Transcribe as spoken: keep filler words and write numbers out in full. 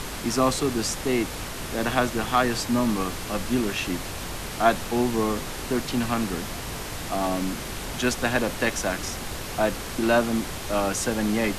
is also the state that has the highest number of dealerships at over thirteen hundred, um, just ahead of Texas at eleven seventy-eight